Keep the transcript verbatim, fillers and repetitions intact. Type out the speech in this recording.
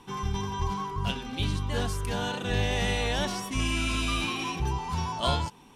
Al mig del carrer estic, els